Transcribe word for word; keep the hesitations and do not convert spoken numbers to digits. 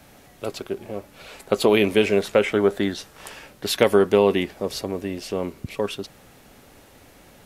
That's a good, you know, that's what we envision, especially with these discoverability of some of these um, sources.